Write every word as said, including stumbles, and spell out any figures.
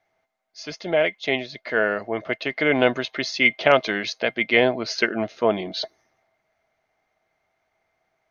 Systematic changes occur when particular numbers precede counters that begin with certain phonemes.